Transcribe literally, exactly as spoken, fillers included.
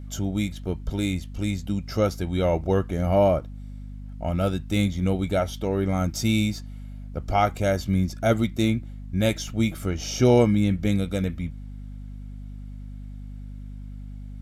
two weeks, but please, please do trust that we are working hard on other things. You know, we got storyline teas. The podcast means everything. Next week, for sure, me and Bing are going to be